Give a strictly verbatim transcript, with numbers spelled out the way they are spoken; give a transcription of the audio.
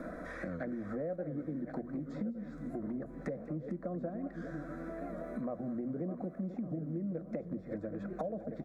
En hoe verder je in de cognitie, hoe meer technisch je kan zijn, maar hoe minder in de cognitie, hoe minder technisch je kan zijn. Dus alles wat je